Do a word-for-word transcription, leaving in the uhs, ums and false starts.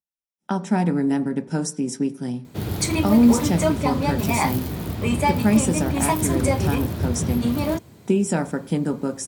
I'll try to remember to post these weekly. Always check before purchasing. The prices are accurate at time of posting. These are for Kindle books.